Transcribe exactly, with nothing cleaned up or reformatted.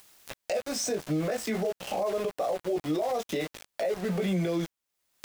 Ever since Messi won Ballon d'Or award last year, everybody knows